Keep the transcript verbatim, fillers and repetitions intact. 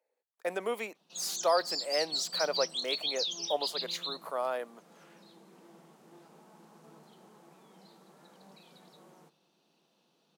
And the movie starts and ends kind of like making it almost like a true crime.